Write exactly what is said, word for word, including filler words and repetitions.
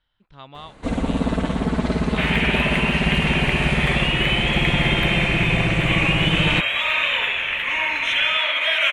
थमां